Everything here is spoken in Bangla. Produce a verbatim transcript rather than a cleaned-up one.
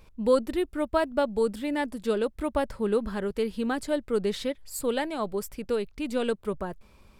বদ্রিপ্রপাত বা বদ্রীনাথ জলপ্রপাত হল ভারতের হিমাচল প্রদেশের সোলানে অবস্থিত একটি জলপ্রপাত।